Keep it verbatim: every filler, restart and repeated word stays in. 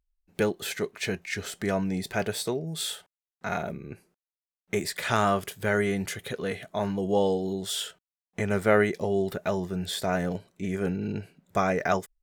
built structure just beyond these pedestals. Um, it's carved very intricately on the walls in a very old elven style, even by elf